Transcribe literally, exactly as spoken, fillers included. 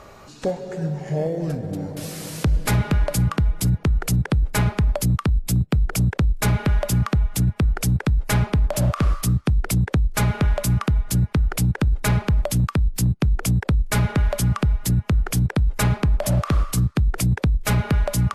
Fucking Hollywood.